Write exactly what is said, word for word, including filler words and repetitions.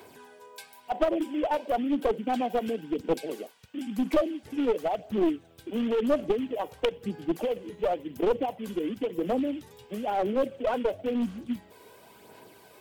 Apparently, after Minister Chikamasa made the proposal, it became clear that uh, we were not going to accept it because it was brought up in the heat of the moment. We are not to understand it.